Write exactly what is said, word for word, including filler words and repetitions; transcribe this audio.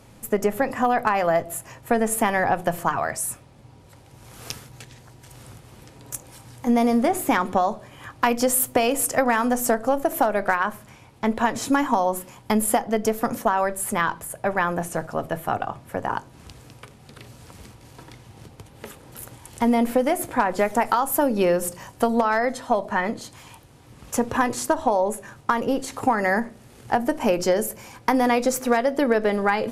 the different color eyelets for the center of the flowers. And then in this sample, I just spaced around the circle of the photograph and punched my holes and set the different flowered snaps around the circle of the photo for that. And then for this project, I also used the large hole punch to punch the holes on each corner of the pages, and then I just threaded the ribbon right